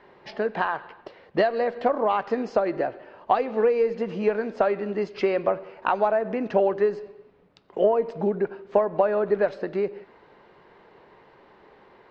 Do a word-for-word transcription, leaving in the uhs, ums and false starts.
National Park. They're left to rot inside there. I've raised it here inside in this chamber, and what I've been told is, oh, it's good for biodiversity.